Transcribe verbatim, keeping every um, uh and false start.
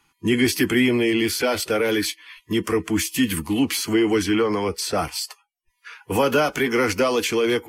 Негостеприимные леса старались не пропустить вглубь своего зеленого царства. Вода преграждала человеку